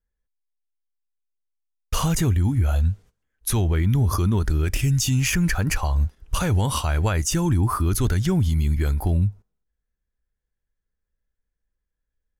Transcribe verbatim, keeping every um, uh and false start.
他叫刘源，作为诺和诺德天津生产厂派往海外交流合作的又一名员工。